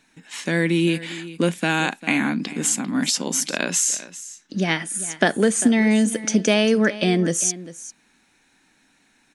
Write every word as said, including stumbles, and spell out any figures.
thirty, Litha, and the summer solstice. Yes, but listeners, today we're in the